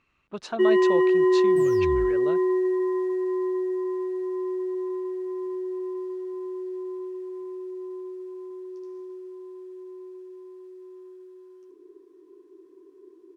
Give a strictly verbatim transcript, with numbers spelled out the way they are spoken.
But am I talking too much, Marilla?